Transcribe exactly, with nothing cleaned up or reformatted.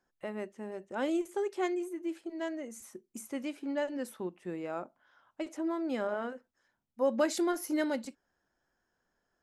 Evet, evet. Yani insanı kendi izlediği filmden de istediği filmden de soğutuyor ya. Ay tamam ya. Ba- Başıma sinemacı